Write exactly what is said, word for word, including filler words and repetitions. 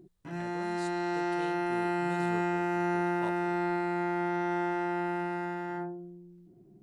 At last they came to a miserable little hovel.